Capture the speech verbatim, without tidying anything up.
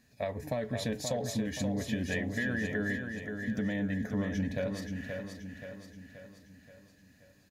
uh, with five percent salt solution, which is a very, very demanding corrosion test.